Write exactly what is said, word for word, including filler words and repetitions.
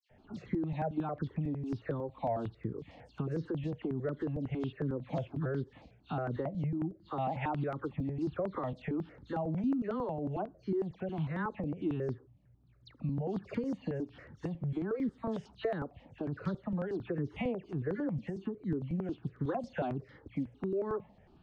to have the opportunity to sell cars to. So this is just a representation of customers uh, that you uh, have the opportunity to sell cars to. Now, we know what is going to happen is, in most cases, this very first step that a customer is going to take is they're going to visit your dealer's website before